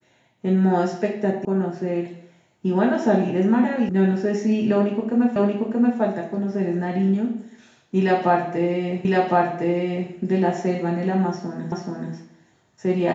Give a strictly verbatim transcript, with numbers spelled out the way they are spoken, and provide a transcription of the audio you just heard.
en modo expectativa, conocer. Y bueno, salir es maravilloso. No, no sé si lo único que me, lo único que me falta conocer es Nariño y la parte, y la parte de la selva en el Amazonas. Amazonas. Sería